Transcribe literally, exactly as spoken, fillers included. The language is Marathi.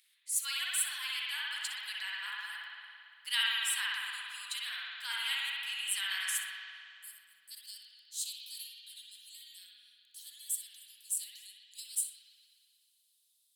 स्वयंसहाय्यता बचत गटांमार्फत ग्रामीण साठवणूक योजना कार्यान्वित केली जाणार असून अंतर्गत शेतकरी आणि महिलांना धान्य साठवणुकीसाठी व्यवस्था